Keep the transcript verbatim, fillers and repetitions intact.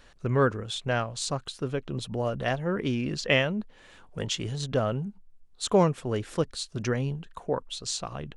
The murderess now sucks the victim's blood at her ease, and, when she has done, scornfully flicks the drained corpse aside.